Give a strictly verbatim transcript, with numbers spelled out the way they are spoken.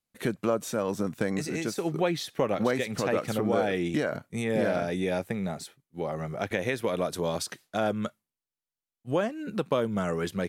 because blood cells and things. It's, it's just sort of waste products waste getting products taken away. The, yeah. yeah, yeah, yeah. I think that's what I remember. Okay, here's what I'd like to ask: um, when the bone marrow is making